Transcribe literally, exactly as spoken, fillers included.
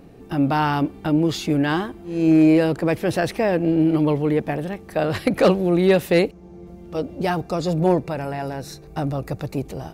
Em va emocionar i el que vaig pensar és que no me'l volia perdre, que, que el volia fer. Però hi ha coses molt paral·leles amb el que ha patit la,